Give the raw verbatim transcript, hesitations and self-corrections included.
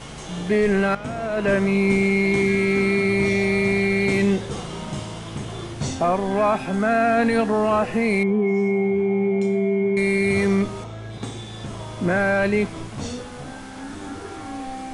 العالمين الرحمن الرحيم مالك